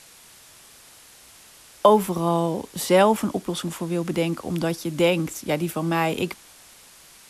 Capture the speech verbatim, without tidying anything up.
overal zelf een oplossing voor wil bedenken, omdat je denkt, ja, die van mij, ik